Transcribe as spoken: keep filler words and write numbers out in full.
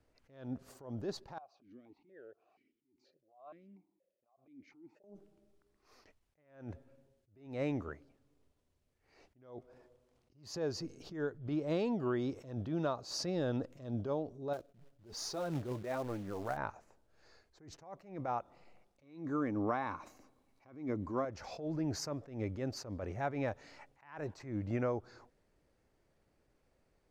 And from this passage right here, it's lying, not being truthful, and being angry. You know, he says here, be angry and do not sin, and don't let the sun go down on your wrath. So he's talking about anger and wrath, having a grudge, holding something against somebody, having an attitude, you know.